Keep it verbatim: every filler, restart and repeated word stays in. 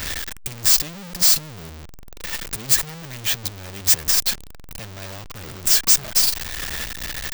In the state of the soul, these combinations might exist and might operate with success.